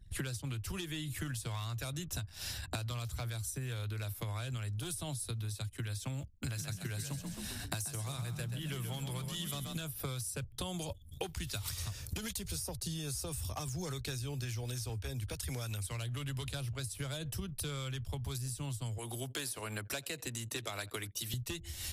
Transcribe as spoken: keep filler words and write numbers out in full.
La circulation de tous les véhicules sera interdite dans la traversée de la forêt, dans les deux sens de circulation. La circulation sera rétablie le vendredi vingt-neuf septembre au plus tard. De multiples sorties s'offrent à vous à l'occasion des Journées européennes du patrimoine. Sur l'agglo du Bocage-Brest-Suret, toutes les propositions sont regroupées sur une plaquette éditée par la collectivité.